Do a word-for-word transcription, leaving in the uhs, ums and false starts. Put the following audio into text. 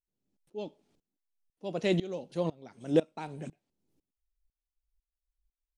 พวกพวกประเทศยุโรปช่วงหลังๆมันเลือกตั้งกัน